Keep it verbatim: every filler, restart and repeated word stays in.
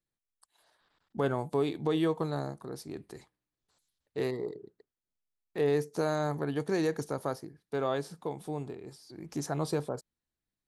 Bueno, voy, voy yo con la, con la siguiente. Eh, esta, bueno, yo creería que está fácil, pero a veces confunde. Es- quizá no sea fácil.